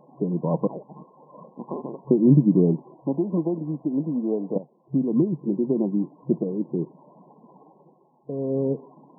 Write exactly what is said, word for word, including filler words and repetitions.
sagde Robert. Det er individuelt. Men det er ikke nødvendigvis det individuelle, der fylder mest, men det vender vi tilbage til. Øh,